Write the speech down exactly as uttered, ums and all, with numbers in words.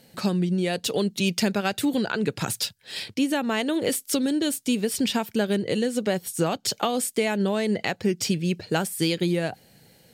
kombiniert und die Temperaturen angepasst. Dieser Meinung ist zumindest die Wissenschaftlerin Elizabeth Zott aus der neuen Apple T V Plus Serie